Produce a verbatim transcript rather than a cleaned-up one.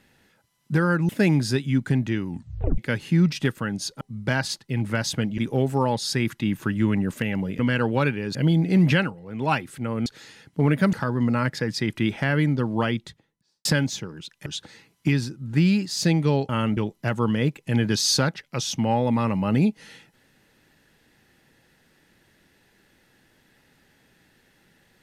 There are things that you can do make a huge difference. Best investment, the overall safety for you and your family, no matter what it is. I mean, in general, in life. You know, but when it comes to carbon monoxide safety, having the right sensors is the single on you'll ever make, and it is such a small amount of money.